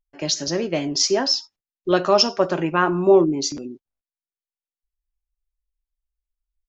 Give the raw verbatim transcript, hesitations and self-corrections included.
aquestes evidències, la cosa pot arribar molt més lluny.